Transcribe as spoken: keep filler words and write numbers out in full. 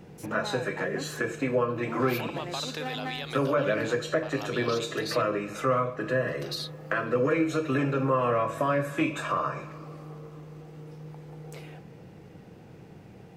Pacifica is fifty-one degrees. The weather is expected to be mostly cloudy throughout the day, and the waves at Linden Mar are five feet high.